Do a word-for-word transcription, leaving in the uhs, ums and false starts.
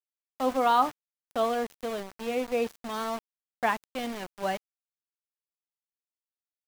overall, solar is still a very, very small fraction of what